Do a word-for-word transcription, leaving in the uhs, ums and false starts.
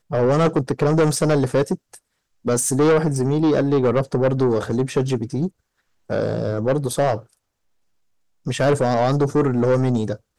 هو انا كنت الكلام ده من السنه اللي فاتت، بس ليا واحد زميلي قال لي جربت برضو اخليه بشات جي بي تي. آه برضو صعب. مش عارف هو عنده فور اللي هو ميني ده.